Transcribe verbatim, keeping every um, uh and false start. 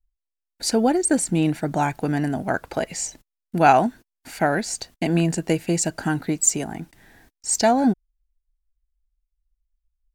So what does this mean for Black women in the workplace? Well, first, it means that they face a concrete ceiling. Stella